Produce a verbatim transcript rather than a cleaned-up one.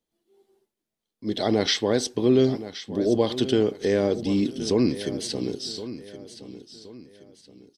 Mit einer Schweißbrille beobachtete er die Sonnenfinsternis.